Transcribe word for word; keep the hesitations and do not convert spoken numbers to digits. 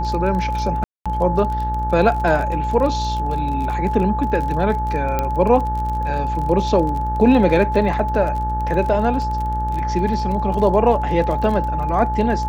اقتصاديه مش احسن حاجه في الحوار ده. فلا الفرص والحاجات اللي ممكن تقدمها لك آه، بره آه، في البورصه وكل مجالات تانية، حتى كداتا اناليست الاكسبيرينس اللي ممكن اخدها بره هي تعتمد. انا لو قعدت هنا